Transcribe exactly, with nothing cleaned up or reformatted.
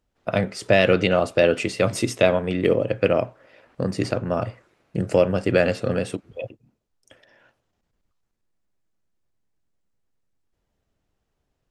An- spero di no, spero ci sia un sistema migliore, però non si sa mai. Informati bene, secondo me, su quello.